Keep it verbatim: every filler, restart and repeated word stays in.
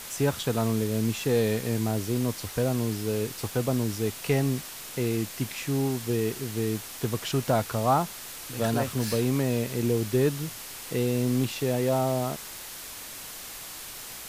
השיח שלנו למי שמאזין או צופה לנו, זה, צופה בנו, זה כן אה, תיגשו ו, ותבקשו את ההכרה, בהחלט. ואנחנו באים אה, לעודד אה, מי שהיה